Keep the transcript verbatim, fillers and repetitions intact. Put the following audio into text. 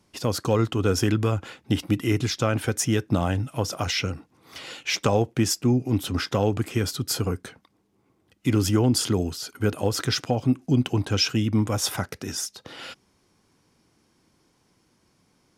Nicht aus Gold oder Silber, nicht mit Edelstein verziert, nein, aus Asche. Staub bist du und zum Staube kehrst du zurück. Illusionslos wird ausgesprochen und unterschrieben, was Fakt ist.